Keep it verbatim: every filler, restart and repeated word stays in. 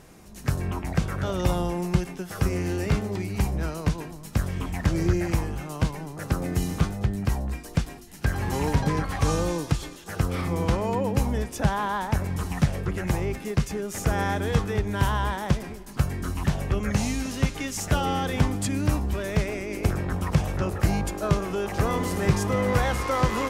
Alone with the feeling we know we're home. Hold me close, hold me tight. We can make it till Saturday night. The music is starting to play. The beat of the drums makes the rest of the